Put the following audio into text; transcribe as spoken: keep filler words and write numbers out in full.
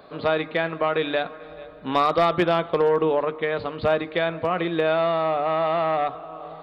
സംസാരിക്കാൻ പാടില്ല, മാതാപിതാക്കളോട് ഉറക്കെ സംസാരിക്കാൻ പാടില്ല.